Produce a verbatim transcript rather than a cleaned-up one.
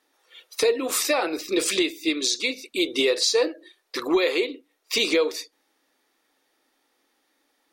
Taluft-a n tneflit timezgit i d-yersan deg wahil tigawt.